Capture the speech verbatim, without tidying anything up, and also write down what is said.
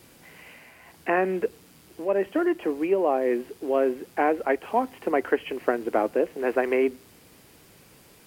And what I started to realize was, as I talked to my Christian friends about this, and as I made